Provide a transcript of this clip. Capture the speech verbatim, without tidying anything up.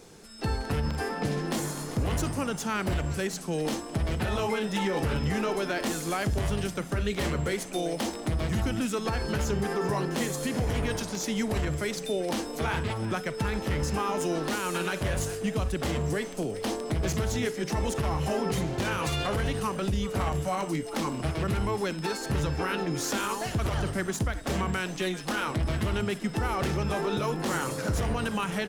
Once upon a time in a place called L O N D O, and you know where that is. Life wasn't just a friendly game of baseball. You could lose a life messing with the wrong kids. People eager just to see you when your face falls flat like a pancake, smiles all round, and I guess you got to be grateful, especially if your troubles can't hold you down. I really can't believe how far we've come. Remember when this was a brand new sound? I got to pay respect to my man James Brown. Gonna make you proud even though below ground. Someone in my head